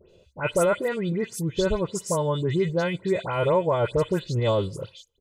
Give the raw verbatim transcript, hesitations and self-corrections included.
از طرفی هم انگلیس بوشهر واسه ساماندهی جنگ توی عراق و اطرافش نیاز داشت.